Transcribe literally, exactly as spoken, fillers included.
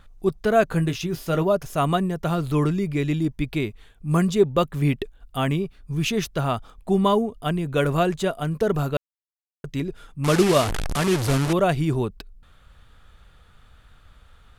उत्तराखंडशी सर्वात सामान्यतः जोडली गेलेली पिके म्हणजे बकव्हीट आणि विशेषतः कुमाऊँ आणि गढवालच्या अंतर्भागातील मडुवा आणि झंगोरा ही होत.